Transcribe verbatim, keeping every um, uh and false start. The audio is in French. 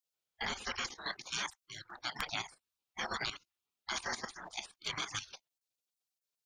soixante-treize rue Route de Moguès, zéro neuf, deux cent soixante-dix Les Mazailles